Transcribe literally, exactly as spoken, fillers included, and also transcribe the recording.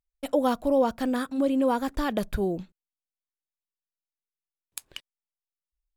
ugakorwo wa kana mweri-inĩ wa gatandatũ.